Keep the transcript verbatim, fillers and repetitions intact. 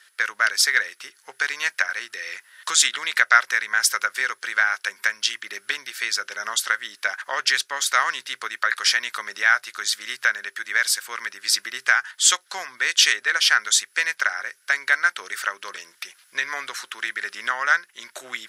per rubare segreti o per iniettare idee. Così l'unica parte rimasta davvero privata, intangibile e ben difesa della nostra vita, oggi esposta a ogni tipo di palcoscenico mediatico e svilita nelle più diverse forme di visibilità, soccombe e cede lasciandosi penetrare da ingannatori fraudolenti. Nel mondo futuribile di Nolan, in cui